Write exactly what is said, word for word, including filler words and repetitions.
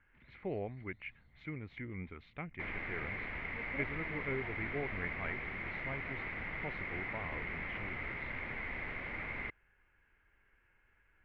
Its form, which soon assumes a stoutish appearance, is a little over the ordinary height with the slightest possible bow in the shoulders.